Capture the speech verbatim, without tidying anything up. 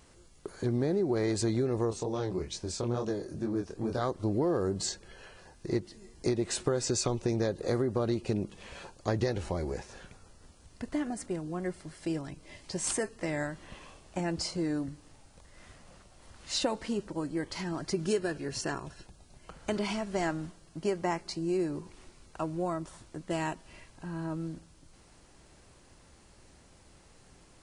in many ways, a universal language. There's somehow, the, the, with, without the words, it, it expresses something that everybody can identify with. But that must be a wonderful feeling, to sit there and to show people your talent, to give of yourself, and to have them give back to you a warmth that um,